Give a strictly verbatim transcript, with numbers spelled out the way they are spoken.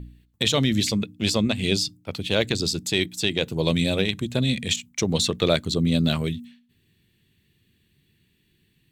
És ami viszont, viszont nehéz, tehát hogyha elkezdesz egy céget valamilyenre építeni, és csomószor találkozom ilyennel, hogy